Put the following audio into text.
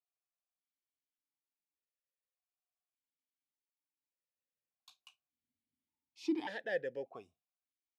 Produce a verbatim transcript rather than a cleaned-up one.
Shida a haɗa da bakwai.